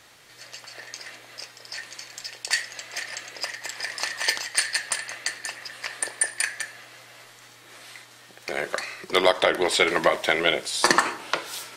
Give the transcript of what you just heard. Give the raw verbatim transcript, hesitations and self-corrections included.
There you go. The Loctite will set in about ten minutes.